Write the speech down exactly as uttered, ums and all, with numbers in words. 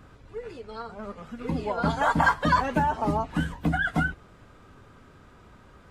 不是你吗？不是你吗？哎，大家好。